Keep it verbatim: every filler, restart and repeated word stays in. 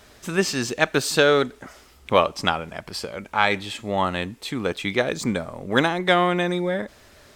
So this is episode, well, it's not an episode. I just wanted to let you guys know we're not going anywhere.